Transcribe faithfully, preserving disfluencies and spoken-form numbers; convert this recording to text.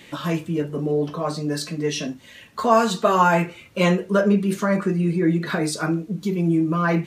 The hyphae of the mold causing this condition, caused by, and let me be frank with you here, you guys, I'm giving you my